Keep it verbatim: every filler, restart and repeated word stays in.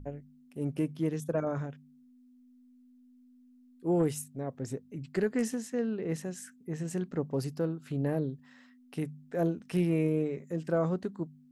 ¿En qué quieres trabajar? Uy, no, pues eh, creo que ese es el, esa es- ese es el propósito al final, que, al, que el trabajo te ocupe